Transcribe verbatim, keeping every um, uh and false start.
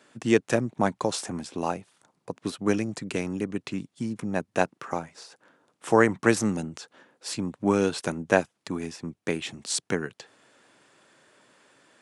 The attempt might cost him his life, but was willing to gain liberty even at that price, for imprisonment seemed worse than death to his impatient spirit.